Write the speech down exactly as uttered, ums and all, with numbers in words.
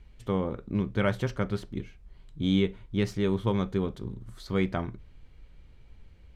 что, ну, ты растешь, когда ты спишь. И если, условно, ты вот в свои там